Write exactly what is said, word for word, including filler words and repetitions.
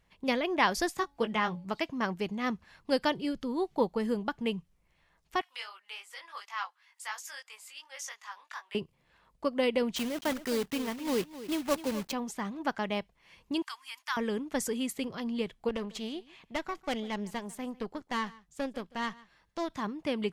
nhà lãnh đạo xuất sắc của Đảng và Cách mạng Việt Nam, người con ưu tú của quê hương Bắc Ninh. Phát biểu đề dẫn hội thảo, giáo sư tiến sĩ Nguyễn Xuân Thắng khẳng định, cuộc đời đồng chí Nguyễn Văn Cừ tuy ngắn ngủi nhưng vô cùng trong sáng và cao đẹp. Những cống hiến to lớn và sự hy sinh oanh liệt của đồng chí đã góp phần làm rạng danh Tổ quốc ta, dân tộc ta, tô thắm thêm lịch